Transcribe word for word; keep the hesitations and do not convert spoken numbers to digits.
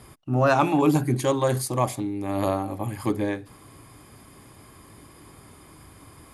ما هو يا عم بقول لك ان شاء الله يخسروا عشان آه، ما ياخدهاش.